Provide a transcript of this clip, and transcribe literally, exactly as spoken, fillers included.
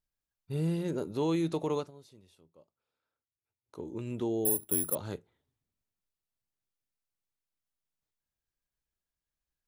ええ、などういうところが楽しいんでしょうか？こう、運動というか、はい。